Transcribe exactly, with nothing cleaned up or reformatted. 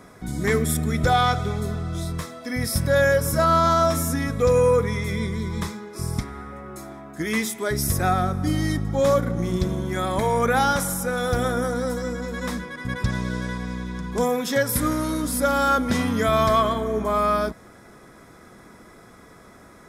Meus cuidados, tristezas e dores, Cristo as sabe por minha oração. Com Jesus a minha alma